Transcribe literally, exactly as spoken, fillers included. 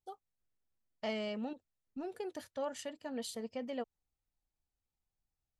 آه، ممكن ممكن تختار شركة من الشركات دي لو